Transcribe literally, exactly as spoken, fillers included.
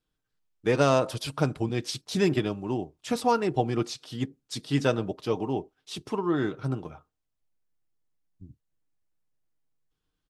내가 저축한 돈을 지키는 개념으로 최소한의 범위로 지키, 지키자는 목적으로 십 퍼센트를 하는 거야.